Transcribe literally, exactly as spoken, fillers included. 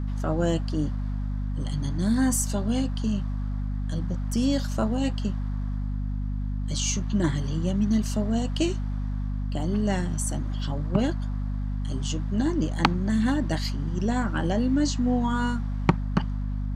فواكه، الأناناس فواكه، البطيخ فواكه. الجبنة هل هي من الفواكه؟ كلا، سنحوق الجبنة لأنها دخيلة على المجموعة.